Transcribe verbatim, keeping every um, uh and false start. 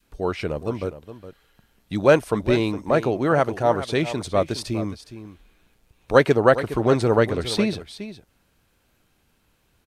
portion of them, but you went from being, Michael, we were having conversations about this team breaking the record for wins in a regular season.